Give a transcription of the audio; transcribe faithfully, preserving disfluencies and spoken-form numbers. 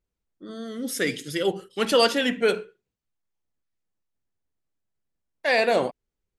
Hum, não sei, tipo assim, o, o Ancelotti, ele... É, não.